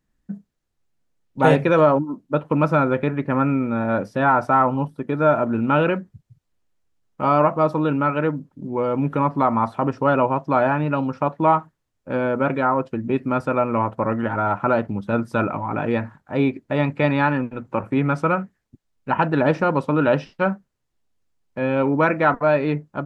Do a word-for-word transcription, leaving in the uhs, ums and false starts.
بعد حلو. كده بقى بدخل مثلا اذاكر لي كمان آه، ساعة ساعة ونص كده قبل المغرب. اروح بقى اصلي المغرب، وممكن اطلع مع اصحابي شويه لو هطلع، يعني لو مش هطلع أه برجع اقعد في البيت، مثلا لو هتفرج لي على حلقه مسلسل او على اي اي ايا كان يعني من الترفيه مثلا، لحد العشاء بصلي العشاء. أه وبرجع بقى ايه